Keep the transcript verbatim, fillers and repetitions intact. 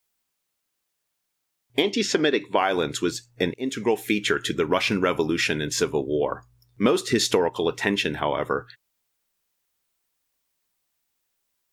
Anti-Semitic violence was an integral feature to the Russian Revolution and Civil War. Most historical attention, however,